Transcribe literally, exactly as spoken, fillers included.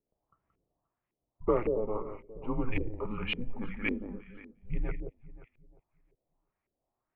Barbara, giovane adolescente ribelle, viene